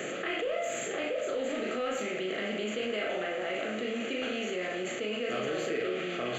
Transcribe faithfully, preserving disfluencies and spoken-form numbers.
I guess I guess also because we've been I've been staying there all my life. I'm twenty-three this year. I've been staying here since I was thirteen.